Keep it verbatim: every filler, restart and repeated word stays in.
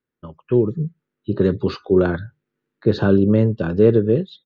nocturn i crepuscular que s'alimenta d'herbes